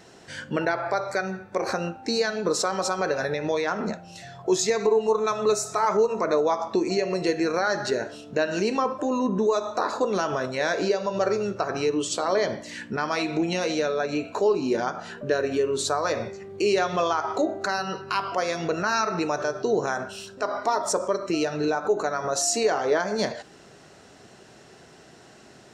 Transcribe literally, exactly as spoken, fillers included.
mendapatkan perhentian bersama-sama dengan nenek moyangnya. Usia berumur enam belas tahun pada waktu ia menjadi raja, dan lima puluh dua tahun lamanya ia memerintah di Yerusalem. Nama ibunya ialah Yekolia dari Yerusalem. Ia melakukan apa yang benar di mata Tuhan, tepat seperti yang dilakukan Amasya ayahnya.